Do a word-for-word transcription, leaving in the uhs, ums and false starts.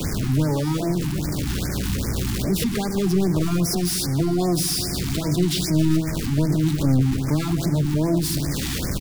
velório e ficar com as lembranças boas que a gente tinha dentro de campo. Claro que depois